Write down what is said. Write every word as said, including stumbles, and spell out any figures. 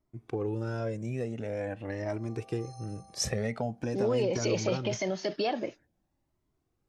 por una avenida y le, realmente es que mm, se ve Uy, completamente ese, ese es que alumbrando. ese no se pierde.